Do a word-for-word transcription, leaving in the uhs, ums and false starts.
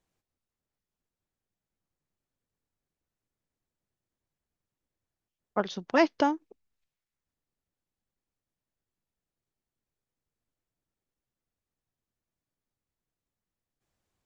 Por supuesto.